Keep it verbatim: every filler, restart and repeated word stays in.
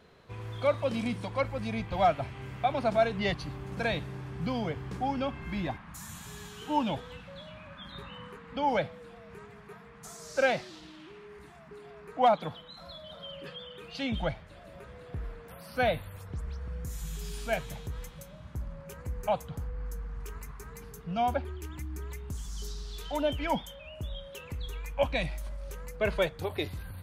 Corpo diritto, corpo diritto, guarda. Vamos a fare dieci. tre, due, uno, via. uno, due, tre, quattro, cinque, sei, sette, otto, nove, uno in più. Ok, perfetto, ok.